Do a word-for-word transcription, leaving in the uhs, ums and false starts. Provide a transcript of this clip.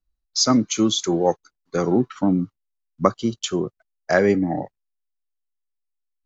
Some choose to walk the route from Buckie to Aviemore.